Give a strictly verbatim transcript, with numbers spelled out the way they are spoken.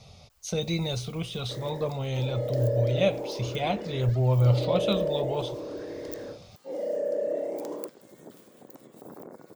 Carinės Rusijos valdomoje Lietuvoje psichiatrija buvo viešosios globos